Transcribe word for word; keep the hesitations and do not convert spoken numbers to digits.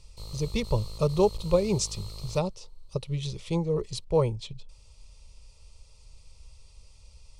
The people adopt by instinct that at which the finger is pointed.